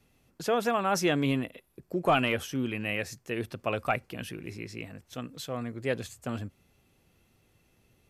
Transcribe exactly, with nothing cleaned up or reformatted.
Se on sellainen asia, mihin kukaan ei ole syyllinen ja sitten yhtä paljon kaikki on syyllisiä siihen. Että se on, se on niin kuin tietysti tämmöisen